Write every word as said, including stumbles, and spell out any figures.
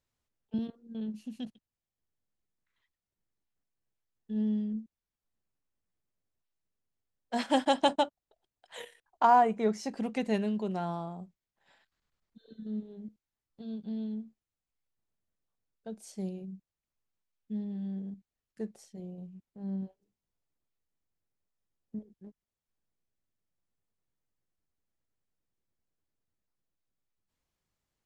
음, 음. 아, 이게 역시 그렇게 되는구나. 음, 음, 음. 그치. 음, 그치. 음, 음, 음.